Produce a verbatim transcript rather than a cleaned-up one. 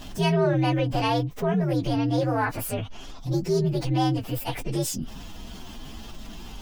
General remembered that I had formerly been a naval officer, and he gave me the command of this expedition.